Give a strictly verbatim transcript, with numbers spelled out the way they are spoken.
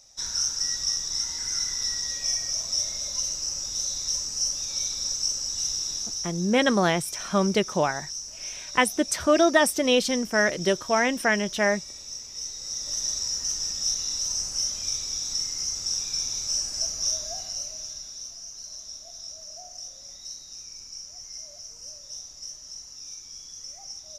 And minimalist home decor. As the total destination for decor and furniture,